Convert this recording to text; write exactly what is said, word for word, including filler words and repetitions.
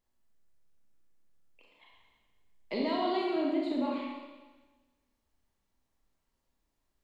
لا والله ما نزلتش البحر.